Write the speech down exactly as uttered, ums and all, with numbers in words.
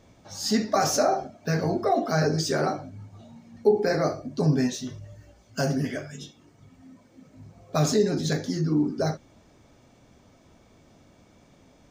Si passa, pega o calcaia do Ceará ou pega o Tombense lá de Minas Gerais. Passei notícia aqui do, da